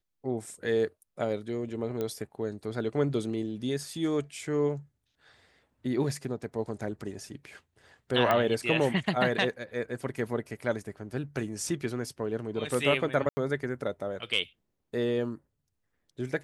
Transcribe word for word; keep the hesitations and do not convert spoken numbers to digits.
Uf, eh, a ver, yo, yo más o menos te cuento. Salió como en dos mil dieciocho y, uh, es que no te puedo contar el principio. Pero, a ver, Ay, es Dios. como, a ver, eh, eh, eh, ¿por qué? Porque, claro, si te cuento el principio es un spoiler muy duro, Pues pero te voy a sí, contar muy... más o menos de qué se trata. A ver, Ok, em, resulta